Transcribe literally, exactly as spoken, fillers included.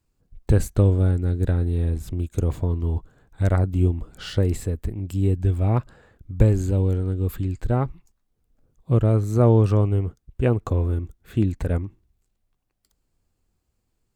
Testowe nagranie z mikrofonu Radium sześćset G dwa bez założonego filtra oraz założonym piankowym filtrem.